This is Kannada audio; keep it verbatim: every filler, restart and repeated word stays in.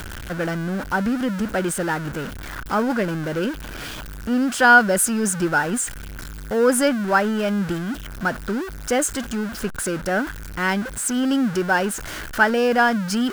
ಗಳನ್ನು ಅಭಿವೃದ್ಧಿಪಡಿಸಲಾಗಿದೆ. ಅವುಗಳೆಂದರೆ ಇಂಟ್ರಾವೆಸಿಯುಸ್ ಡಿವೈಸ್, ಒ ಝೆಡ್ ವೈ ಎನ್ ಡಿ ಮತ್ತು chest tube fixator and ceiling device ಫಲೇರಾ G